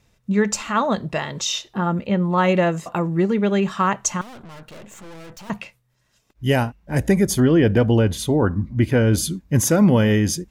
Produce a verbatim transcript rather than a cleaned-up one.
your talent bench um, in light of a really, really hot talent market for tech? Yeah, I think it's really a double-edged sword because in some ways,